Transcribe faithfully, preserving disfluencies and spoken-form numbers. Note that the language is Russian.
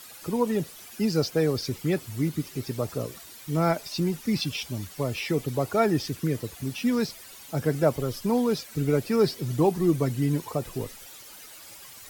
крови и заставил Сехмет выпить эти бокалы. На семитысячном по счету бокале Сехмет отключилась, а когда проснулась, превратилась в добрую богиню Хатхор.